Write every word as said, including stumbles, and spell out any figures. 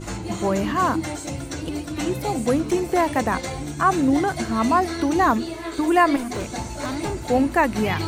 ᱵᱚᱭᱦᱟ, ᱤᱧ ᱛᱤᱥ ᱦᱚᱸ ᱵᱟᱹᱧ ᱪᱤᱱᱛᱟᱹ ᱟᱠᱟᱫᱟ ᱟᱢ ᱱᱩᱱᱟᱹᱜ ᱦᱟᱢᱟᱞ ᱛᱩᱞᱟᱢ ᱛᱩᱞᱟ ᱢᱮᱱᱛᱮ᱾ ᱟᱢᱫᱚᱢ ᱠᱚᱝᱠᱟ ᱜᱮᱭᱟ ᱾